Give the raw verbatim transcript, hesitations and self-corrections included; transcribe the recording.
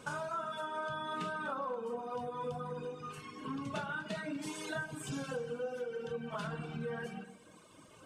bagai hilang semayat.